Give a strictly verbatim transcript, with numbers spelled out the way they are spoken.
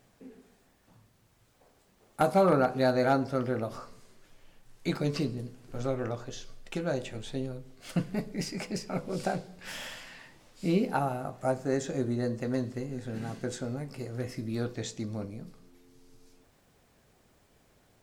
A tal hora le adelanto el reloj y coinciden los dos relojes. ¿Quién lo ha hecho? El Señor. Es que es algo tan... Y aparte de eso, evidentemente, es una persona que recibió testimonio.